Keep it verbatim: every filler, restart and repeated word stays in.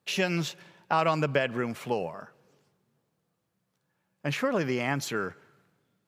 out on the bedroom floor? And surely the answer